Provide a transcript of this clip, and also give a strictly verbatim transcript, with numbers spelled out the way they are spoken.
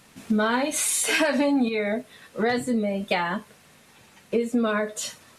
My seven-year resume gap is marked